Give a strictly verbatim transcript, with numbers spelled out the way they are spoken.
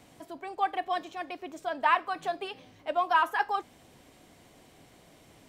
supreme court रे पहुंची petition दायर कर आशा कर